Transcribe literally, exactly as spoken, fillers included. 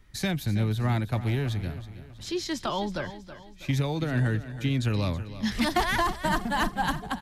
Simpson that was around a couple years ago. She's just older. She's older and her jeans are lower.